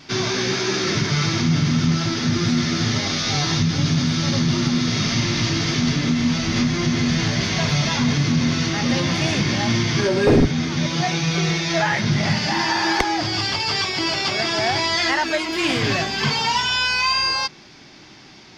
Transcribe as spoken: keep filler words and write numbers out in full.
Era bem-vinda.